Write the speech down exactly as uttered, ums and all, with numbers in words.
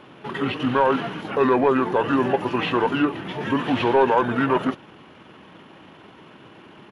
اجتماعي ألا وهي تعديل المقاصد الشرائية للأجراء العاملين في